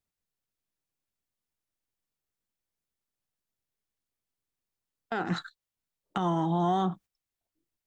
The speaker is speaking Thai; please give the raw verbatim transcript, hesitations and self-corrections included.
อ่ะอ๋อ